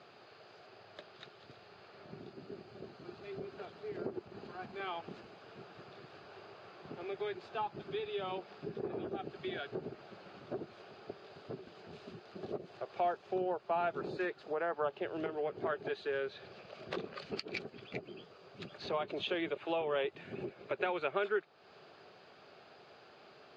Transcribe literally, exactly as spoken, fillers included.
I'm going to take this up here right now. I'm going to go ahead and stop the video, and there'll have to be a, a part four, five, or six, whatever. I can't remember what part this is, so I can show you the flow rate. But that was one hundred.